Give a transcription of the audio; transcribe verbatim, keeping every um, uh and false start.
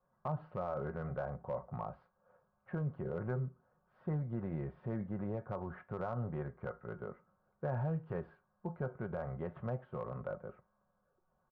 asla ölümden korkmaz. Çünkü ölüm, sevgiliyi sevgiliye kavuşturan bir köprüdür ve herkes bu köprüden geçmek zorundadır.